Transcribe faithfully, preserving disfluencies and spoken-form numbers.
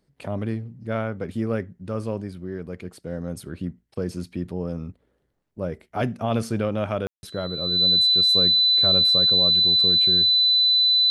comedy guy, but he like does all these weird like experiments where he places people in like I honestly don't know how to describe it other than it's just like kind of psychological torture